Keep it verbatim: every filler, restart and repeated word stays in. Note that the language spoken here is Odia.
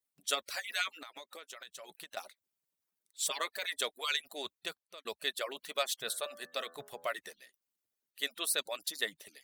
ଜଥାଇରାମ ନାମକ ଜଣେ ଚୌକିଦାର ସରକାରୀ ଜଗୁଆଳୀଙ୍କୁ ଉତ୍ତ୍ୟକ୍ତ ଲୋକେ ଜଳୁଥିବା ଷ୍ଟେସନ ଭିତରକୁ ଫୋପାଡ଼ି ଦେଲେ, କିନ୍ତୁ ସେ ବଞ୍ଚି ଯାଇଥିଲେ।